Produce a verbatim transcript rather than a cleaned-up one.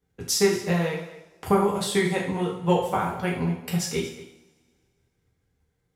til at prøve at søge hen mod, hvor forandringen kan ske.